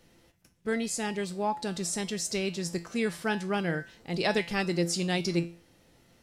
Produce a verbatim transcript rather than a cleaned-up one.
Bernie Sanders walked onto center stage as the clear front runner, and the other candidates united against